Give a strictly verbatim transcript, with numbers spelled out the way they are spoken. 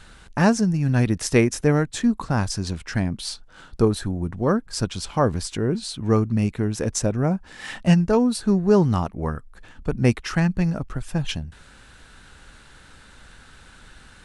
As in the United States, there are two classes of tramps, those who would work, such as harvesters, road makers, et cetera, and those who will not work, but make tramping a profession.